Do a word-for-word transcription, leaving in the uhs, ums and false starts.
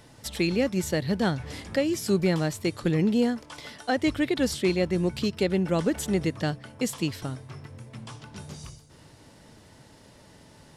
Australia ਦੀ ਸਰਹੱਦਾਂ ਕਈ ਸੂਬਿਆਂ ਵਾਸਤੇ ਖੁੱਲ੍ਹਣਗੀਆਂ ਅਤੇ ਕ੍ਰਿਕਟ ਆਸਟ੍ਰੇਲੀਆ ਦੇ ਮੁਖੀ ਕੇਵਿਨ ਰੌਬਰਟਸ ਨੇ ਦਿੱਤਾ ਇਸਤੀਫਾ।